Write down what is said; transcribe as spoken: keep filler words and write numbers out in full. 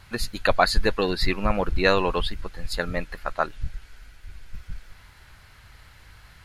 y capaces de producir una mordida dolorosa y potencialmente fatal.